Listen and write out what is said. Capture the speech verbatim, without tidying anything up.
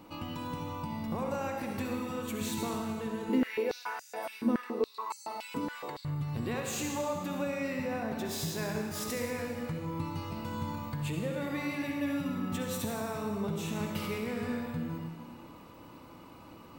All I could do was respond in a mumble. And as she walked away, I just sat and stared. She never really knew just how much I cared.